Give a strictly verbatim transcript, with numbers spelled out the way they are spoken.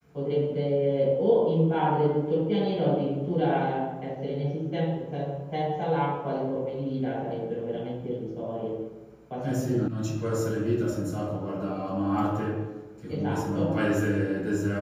potrebbe o invadere tutto il pianeta o addirittura essere inesistente sen- senza l'acqua, le forme di vita sarebbero veramente irrisorie, quasi Eh sì, non, nulle. non ci può essere vita senza acqua, guarda Marte, che comunque sembra un Esatto. paese